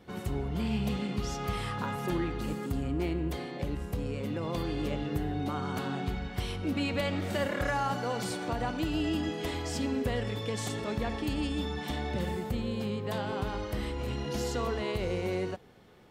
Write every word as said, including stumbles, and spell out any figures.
Azules, azul que tienen el cielo y el mar. Viven cerrados para mí, sin ver que estoy aquí, perdida en soledad.